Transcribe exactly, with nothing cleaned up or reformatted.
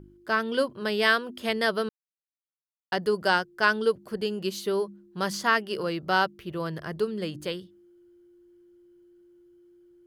ꯀꯥꯡꯂꯨꯞ ꯃꯌꯥꯝ ꯈꯦꯟꯅꯕ ꯑꯗꯨꯒ ꯀꯥꯡꯂꯨꯞ ꯈꯨꯗꯤꯡꯒꯤꯁꯨ ꯃꯁꯥꯒꯤ ꯑꯣꯏꯕ ꯐꯤꯔꯣꯟ ꯑꯗꯨꯝ ꯂꯩꯖꯩ꯫